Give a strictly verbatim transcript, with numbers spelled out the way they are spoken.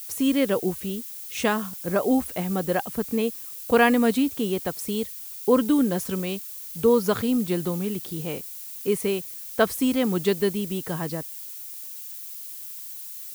तफ़सीर रऊफ़ी शाह रऊफ़ अहमद रअफ़त ने क़ुरान मजीद की ये तफ़सीर उर्दू नस्र में दो ज़ख़ीम जिल्दों में लिखी है। इसे तफ़सीर मुजद्ददी भी कहा जाता